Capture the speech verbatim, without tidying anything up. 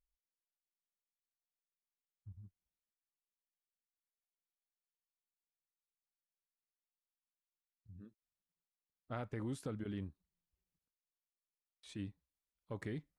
Ujú. Ujú. Ah, ¿te gusta el violín? Sí. Ok.